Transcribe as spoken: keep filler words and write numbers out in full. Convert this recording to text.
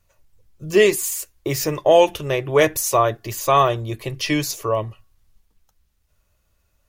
This is an alternate website design you can choose from.